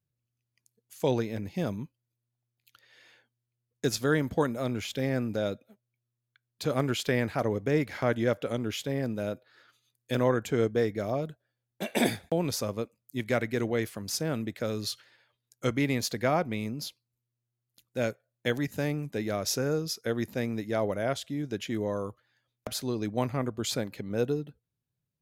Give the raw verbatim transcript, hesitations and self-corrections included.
fully in Him, it's very important to understand that to understand how to obey God, you have to understand that in order to obey God, the fullness of it, you've got to get away from sin, because obedience to God means that everything that Yah says, everything that Yah would ask you, that you are absolutely one hundred percent committed